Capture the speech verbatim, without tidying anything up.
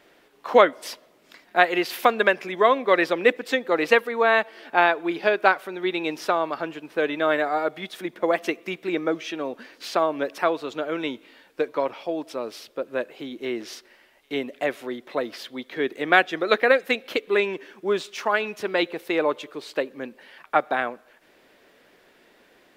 Quote, uh, it is fundamentally wrong. God is omnipotent. God is everywhere. Uh, we heard that from the reading in Psalm one thirty-nine, a, a beautifully poetic, deeply emotional psalm that tells us not only that God holds us, but that he is in every place we could imagine. But look, I don't think Kipling was trying to make a theological statement about